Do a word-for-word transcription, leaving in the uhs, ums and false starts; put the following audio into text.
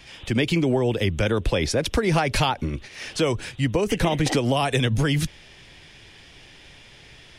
to making the world a better place. That's pretty high cotton. So you both accomplished a lot in a brief